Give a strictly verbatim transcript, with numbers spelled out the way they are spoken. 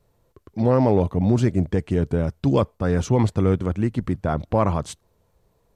maailmanluokan musiikin tekijöitä ja tuottajia. Suomesta löytyvät likipitäen parhaat